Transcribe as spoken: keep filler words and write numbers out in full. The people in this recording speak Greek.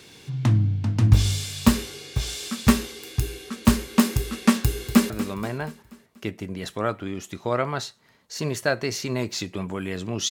Δεδομένα και την διασπορά του ιού στη χώρα μας, συνιστάται η συνέχιση του εμβολιασμού